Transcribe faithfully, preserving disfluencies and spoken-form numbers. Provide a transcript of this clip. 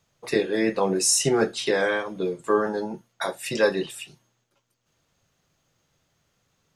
Enterré dans le cimetière de Vernon à Philadelphie.